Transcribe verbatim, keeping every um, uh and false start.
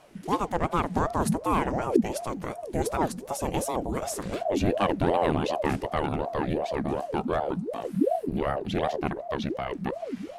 Miten tämä kertoo tuosta työelämäyhteistyöstä tuosta nostit sen esiin puheessamme? Se kertoo nimenomaan sitä, että tällä halutaan ihmisiä luottaa vähentää. Ja sillä se tarkoittaa sitä, että